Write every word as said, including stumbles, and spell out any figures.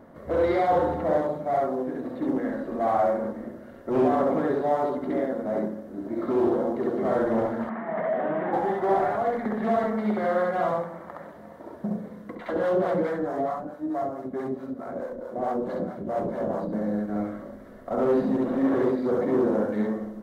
But the reality calls the Bible will finish two minutes alive. And we want to play as long as we can tonight. It'd be cool. We'll get a party going. I'd like you to join me there right now. I know my guys are watching these on these bases. I about ten, about ten, and uh, I know you see a few faces up here that are new.